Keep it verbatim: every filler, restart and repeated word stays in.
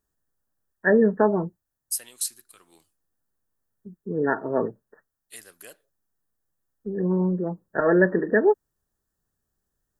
ايوه طبعا. ثاني اكسيد الكربون. لا غلط. ايه ده بجد؟ يلا اقول لك الاجابه.